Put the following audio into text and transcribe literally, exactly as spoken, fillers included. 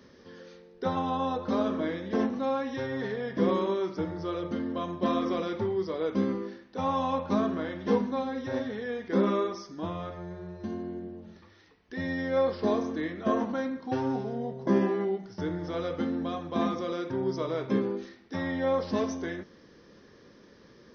打开门用那一个人说了门棒把说了都说了的打开门用那一个 Mann der schoss den armen Kuckuck sim solle bim bam ba solle du solle de der schoss den